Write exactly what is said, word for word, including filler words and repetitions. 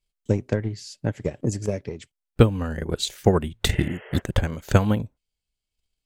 late thirties. I forget his exact age. Bill Murray was forty-two at the time of filming.